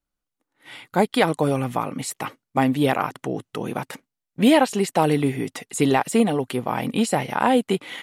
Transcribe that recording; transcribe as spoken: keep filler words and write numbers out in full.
Kaikki alkoi olla valmista, vain vieraat puuttuivat. Vieraslista oli lyhyt, sillä siinä luki vain isä ja äiti